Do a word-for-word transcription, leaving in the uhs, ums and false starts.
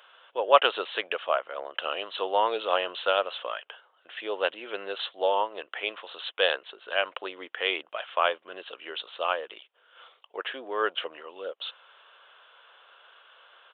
Well, what does it signify, Valentine, so long as I am satisfied, and feel that even this long and painful suspense is amply repaid by five minutes of your society, or two words from your lips?